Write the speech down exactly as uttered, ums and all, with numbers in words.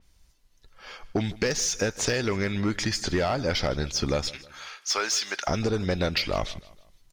Um Bess Erzählungen möglichst real erscheinen zu lassen, soll sie mit anderen Männern schlafen.